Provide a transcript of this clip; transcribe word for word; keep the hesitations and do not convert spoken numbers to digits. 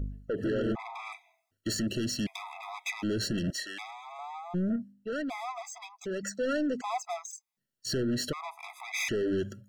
Hope you're having, just in case you listening to. You're now listening to Exploring the Cosmos. So we start off the show with